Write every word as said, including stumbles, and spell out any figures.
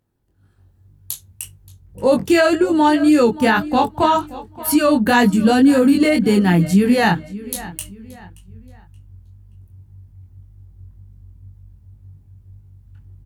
Òkè Olúmọ ni òkè àkọ́kọ́ tí ó ga jùlọ ní orílẹ̀-èdè Nàìjíríà.